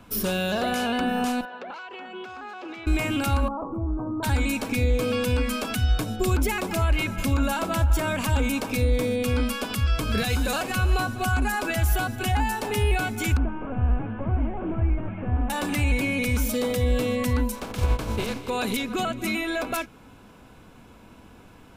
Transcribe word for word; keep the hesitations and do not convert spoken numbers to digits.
माई के पूजा करी फुलावा चढ़ाई के राइटर राम परवेश प्रेमी अजिताली से एक ही गो दिल बट